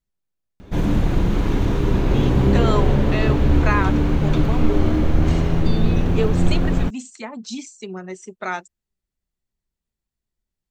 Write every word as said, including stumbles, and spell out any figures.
Então, é um prato que eu como amor. E eu sempre fui viciadíssima nesse prato.